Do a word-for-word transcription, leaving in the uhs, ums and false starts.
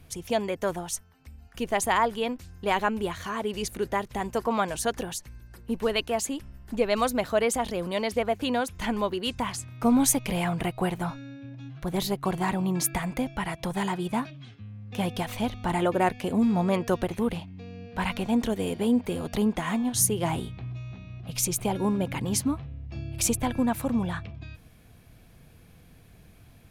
posición de todos. Quizás a alguien le hagan viajar y disfrutar tanto como a nosotros. Y puede que así llevemos mejor esas reuniones de vecinos tan moviditas. ¿Cómo se crea un recuerdo? ¿Puedes recordar un instante para toda la vida? ¿Qué hay que hacer para lograr que un momento perdure? Para que dentro de veinte o treinta años siga ahí. ¿Existe algún mecanismo? ¿Existe alguna fórmula?